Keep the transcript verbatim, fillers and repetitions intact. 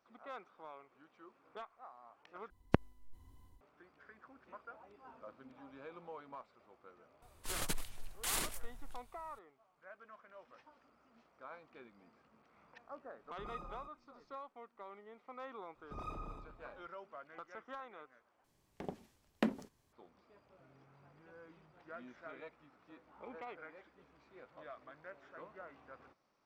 Bekend gewoon. YouTube? Ja. ja. Dat wordt... vind, vind je het goed? Mag dat? Nou, ik vind dat jullie hele mooie maskers op hebben. Ja. Wat vind je van Karin? We hebben nog geen over. Karin ken ik niet. Oké. Okay, maar je weet wel dat ze de zelfmoordkoningin van Nederland is. Dat zeg jij. Europa. Nee, dat zeg jij net. Stond. Nee, jij die is gerectificeerd. Oh, kijk. Gerectificeerd. Ja, maar net zei jij dat het...